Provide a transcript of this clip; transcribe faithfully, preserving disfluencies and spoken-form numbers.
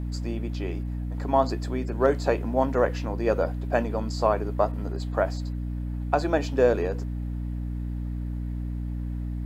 to the E V G and commands it to either rotate in one direction or the other, depending on the side of the button that is pressed. As we mentioned earlier,